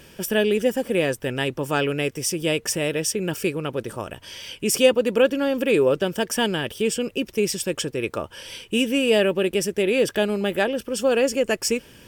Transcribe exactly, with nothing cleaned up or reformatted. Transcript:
Αυστραλοί δεν θα χρειάζεται να υποβάλουν αίτηση για εξαίρεση να φύγουν από τη χώρα. Ισχύει από την πρώτη Νοεμβρίου, όταν θα ξανααρχίσουν οι πτήσεις στο εξωτερικό. Ήδη οι αεροπορικές εταιρείες κάνουν μεγάλες προσφορές για ταξί